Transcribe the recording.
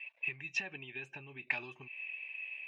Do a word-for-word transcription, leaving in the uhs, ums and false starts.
En dicha avenida están ubicados numerosos